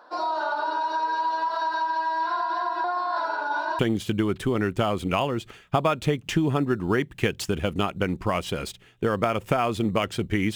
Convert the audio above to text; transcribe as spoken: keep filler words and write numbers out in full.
Things to do with two hundred thousand dollars. How about take two hundred rape kits that have not been processed? They're about a thousand bucks a piece.